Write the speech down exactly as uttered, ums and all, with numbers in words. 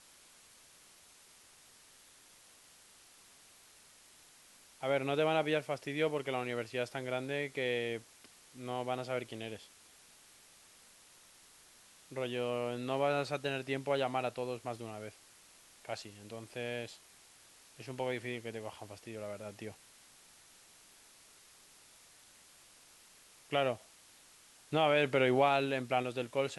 A ver, no te van a pillar fastidio porque la universidad es tan grande que no van a saber quién eres. Rollo, no vas a tener tiempo a llamar a todos más de una vez. Casi, entonces es un poco difícil que te cojan fastidio, la verdad, tío. Claro. No, a ver, pero igual, en plan, los del call